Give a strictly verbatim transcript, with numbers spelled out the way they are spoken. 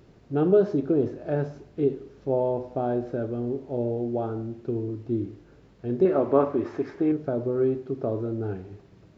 number sequence is S eight four five seven O one two D and date of birth is sixteen February two thousand nine